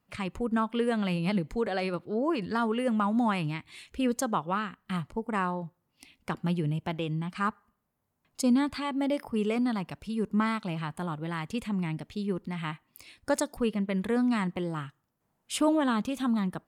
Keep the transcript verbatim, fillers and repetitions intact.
ใครพูดนอกเรื่องอะไรอย่างเงี้ยหรือพูดอะไรแบบอุ้ยเล่าเรื่องเม้ามอยอย่างเงี้ยพี่ยุทธจะบอกว่าอ่ะพวกเรากลับมาอยู่ในประเด็นนะครับเจน่าแทบไม่ได้คุยเล่นอะไรกับพี่ยุทธมากเลยค่ะตลอดเวลาที่ทำงานกับพี่ยุทธนะคะก็จะคุยกันเป็นเรื่องงานเป็นหลักช่วงเวลาที่ทำงานกับ